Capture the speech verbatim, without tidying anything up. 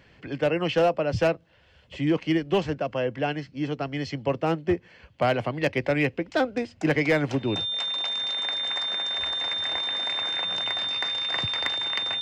El terreno ya da para hacer, si Dios quiere, dos etapas de planes, y eso también es importante para las familias que están hoy expectantes y las que quedan en el futuro.